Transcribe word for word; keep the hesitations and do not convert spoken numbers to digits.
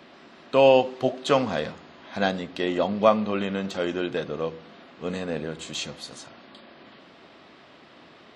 또 복종하여 하나님께 영광 돌리는 저희들 되도록 은혜 내려 주시옵소서.